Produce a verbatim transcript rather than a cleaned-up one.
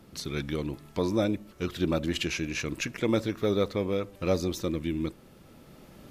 z regionu Poznań, który ma dwieście sześćdziesiąt trzy kilometry kwadratowe. Razem stanowimy